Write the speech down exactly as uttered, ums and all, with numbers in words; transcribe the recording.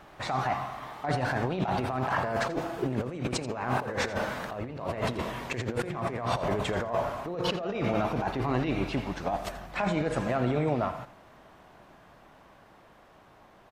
伤害，而且很容易把对方打得抽那个胃部痉挛，或者是呃晕倒在地，这是个非常非常好的一个绝招。如果踢到肋部呢，会把对方的肋骨踢骨折。它是一个怎么样的应用呢？